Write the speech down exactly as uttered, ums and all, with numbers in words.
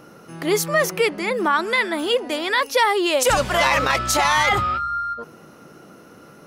Christmas के दिन मांगना नहीं, देना चाहिए। चुप कर मच्छर।